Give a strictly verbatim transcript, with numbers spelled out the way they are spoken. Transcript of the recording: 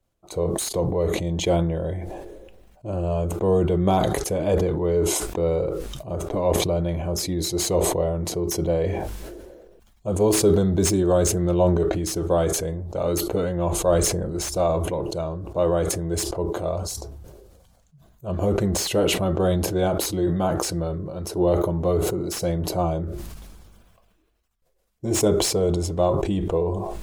laptop stopped working in January. Uh, I've borrowed a Mac to edit with, but I've put off learning how to use the software until today. I've also been busy writing the longer piece of writing that I was putting off writing at the start of lockdown by writing this podcast. I'm hoping to stretch my brain to the absolute maximum and to work on both at the same time. This episode is about people,